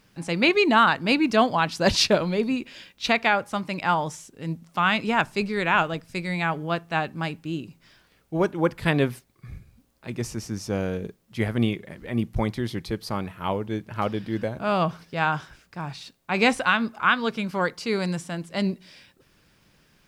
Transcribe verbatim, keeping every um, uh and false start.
and say, maybe not, maybe don't watch that show. Maybe check out something else and find, yeah, figure it out, like figuring out what that might be. What, what kind of, I guess this is, uh, do you have any, any pointers or tips on how to, how to do that? Oh yeah. Gosh, I guess I'm, I'm looking for it too, in the sense, and